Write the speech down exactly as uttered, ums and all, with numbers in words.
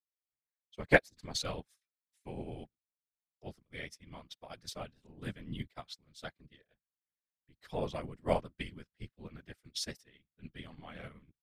So I kept it to myself for ultimately eighteen months, but I decided to live in Newcastle in second year because I would rather be with people in a different city than be on my own